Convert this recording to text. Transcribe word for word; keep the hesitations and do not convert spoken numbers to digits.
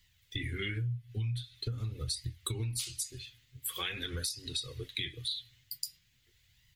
Die Höhe und der Anlass liegt grundsätzlich im freien Ermessen des Arbeitgebers.